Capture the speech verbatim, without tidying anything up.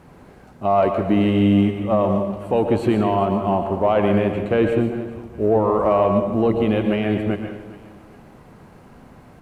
Uh, it could be um, focusing on, on providing education or um, looking at management